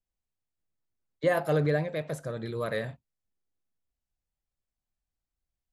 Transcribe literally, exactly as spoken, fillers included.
Ya, kalau bilangnya pepes kalau di luar ya.